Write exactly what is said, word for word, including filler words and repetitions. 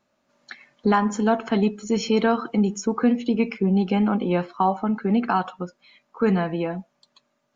Lancelot verliebt sich jedoch in die zukünftige Königin und Ehefrau von König Artus, Guinevere.